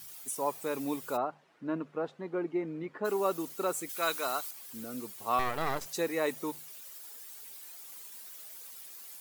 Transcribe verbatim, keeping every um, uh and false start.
Software ಮೂಲಕ ನನ್ನ ಪ್ರಶ್ನೆಗಳಿಗೆ ನಿಖರವಾದ ಉತ್ತರ ಸಿಕ್ಕಾಗ ನಂಗೆ ಬಹಳ ಆಶ್ಚರ್ಯ ಆಯ್ತು.